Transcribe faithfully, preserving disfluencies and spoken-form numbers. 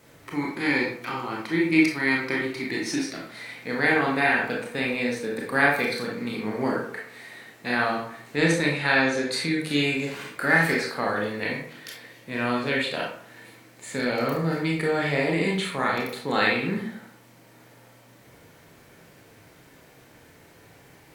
uh, three gigs RAM, thirty-two bit system. It ran on that, but the thing is that the graphics wouldn't even work. Now, this thing has a two gig graphics card in there, and all this other stuff. So, let me go ahead and try playing.